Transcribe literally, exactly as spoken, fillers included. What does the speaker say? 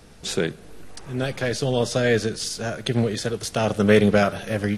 See. In that case, all I'll say is it's, uh, given what you said at the start of the meeting about every